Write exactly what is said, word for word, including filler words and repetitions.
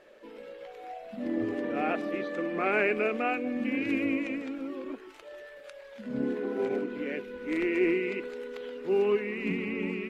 Das ist meine Manier. Und jetzt geh ich zu ihr.